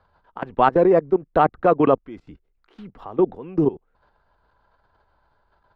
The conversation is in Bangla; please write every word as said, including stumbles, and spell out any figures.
আজ বাজারে একদম টাটকা গোলাপ পেয়েছি, কি ভালো গন্ধ।